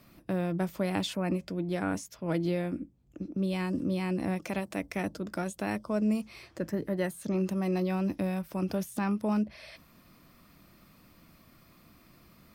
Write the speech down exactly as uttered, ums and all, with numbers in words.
befolyásolni tudja azt, hogy milyen, milyen keretekkel tud gazdálkodni. Tehát, hogy, hogy ez szerintem egy nagyon fontos szempont.